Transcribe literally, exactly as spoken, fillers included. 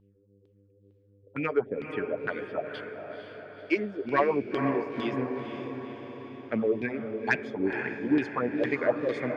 Another thing, too, that kind of sucks. Is Ronald Acuna's season amazing? Absolutely. He was playing, I think I saw some